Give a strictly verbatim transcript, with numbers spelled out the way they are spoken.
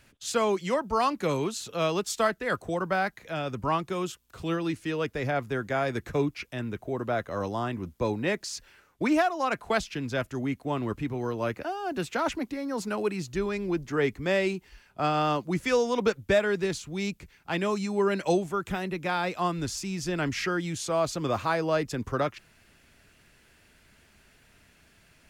So your Broncos, uh, let's start there. Quarterback, uh, the Broncos clearly feel like they have their guy. The coach and the quarterback are aligned with Bo Nix. We had a lot of questions after week one where people were like, ah, does Josh McDaniels know what he's doing with Drake May? Uh, we feel a little bit better this week. I know you were an over kind of guy on the season. I'm sure you saw some of the highlights and production.